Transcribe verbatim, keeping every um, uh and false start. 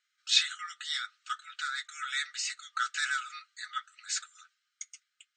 Psikologia fakultateko lehenbiziko katedradun emakumezkoa.